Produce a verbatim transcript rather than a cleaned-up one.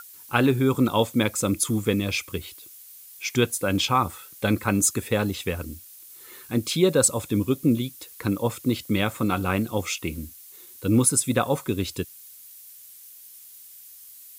Alle hören aufmerksam zu, wenn er spricht. Stürzt ein Schaf, dann kann es gefährlich werden. Ein Tier, das auf dem Rücken liegt, kann oft nicht mehr von allein aufstehen. Dann muss es wieder aufgerichtet